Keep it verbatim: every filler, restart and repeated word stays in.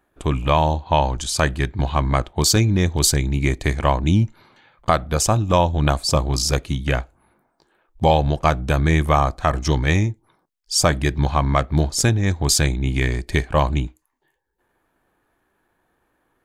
الله حاج سید محمد حسین حسینی تهرانی قدس الله نفسه الزکیه با مقدمه و ترجمه سید محمد محسن حسینی تهرانی.